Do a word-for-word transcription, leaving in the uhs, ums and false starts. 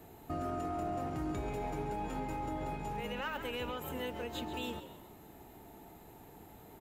Vedevate che fossi nel precipizio?